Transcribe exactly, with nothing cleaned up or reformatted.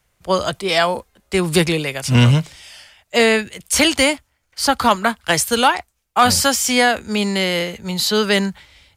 brød, og det er jo, det er jo virkelig lækkert. Mm-hmm. Øh, til det, så kom der ristet løg, og ja. så siger min, øh, min søde ven,